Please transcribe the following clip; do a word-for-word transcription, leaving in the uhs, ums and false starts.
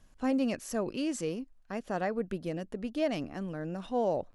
Finding it so easy, I thought I would begin at the beginning and learn the whole.